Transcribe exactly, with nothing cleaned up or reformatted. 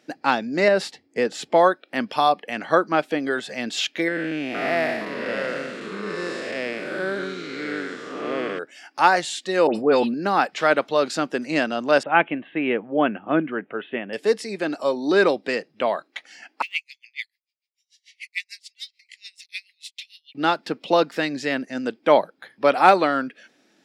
I missed. It sparked and popped and hurt my fingers and scared. I still will not try to plug something in unless I can see it one hundred percent. If it's even a little bit dark, I ain't going near it. And that's not because I was told not to plug things in in the dark. But I learned